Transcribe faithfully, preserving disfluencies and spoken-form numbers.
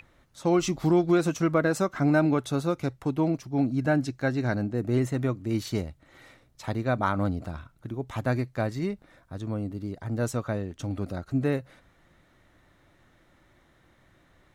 서울시 구로구에서 출발해서 강남 거쳐서 개포동 주공 이 단지까지 가는데 매일 새벽 네 시에 자리가 만 원이다. 그리고 바닥에까지 아주머니들이 앉아서 갈 정도다. 근데